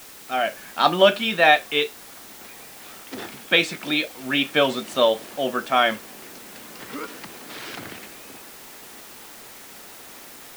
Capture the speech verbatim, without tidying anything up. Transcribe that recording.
Alright, I'm lucky that it basically refills itself over time.